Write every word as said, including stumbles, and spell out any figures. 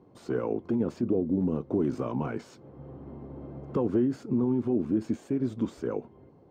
céu tenha sido alguma coisa a mais. Talvez não envolvesse seres do céu.